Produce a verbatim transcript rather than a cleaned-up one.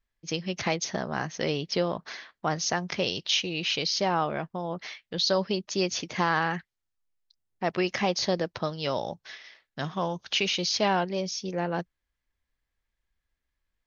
已经会开车嘛，所以就晚上可以去学校，然后有时候会接其他还不会开车的朋友，然后去学校练习啦啦